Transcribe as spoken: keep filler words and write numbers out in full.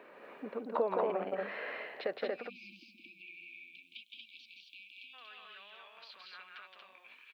come c'è, c'è